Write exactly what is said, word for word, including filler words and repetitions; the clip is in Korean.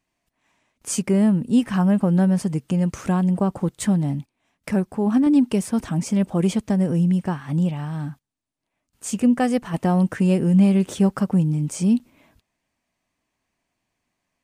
지금 이 강을 건너면서 느끼는 불안과 고초는 결코 하나님께서 당신을 버리셨다는 의미가 아니라 지금까지 받아온 그의 은혜를 기억하고 있는지,